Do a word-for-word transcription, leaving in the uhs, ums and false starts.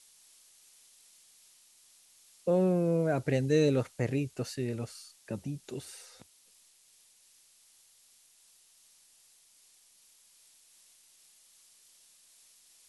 Oh, aprende de los perritos y de los gatitos.